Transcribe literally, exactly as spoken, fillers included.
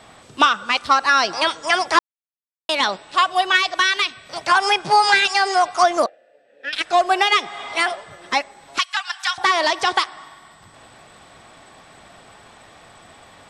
mà mày thọt ơi nhom nhom thọt rồi thọt mùi mai của ba này thọt mùi pua mai nhom nó coi nữa à con mùi nói này nhom hay con mình cho ta lấy cho ta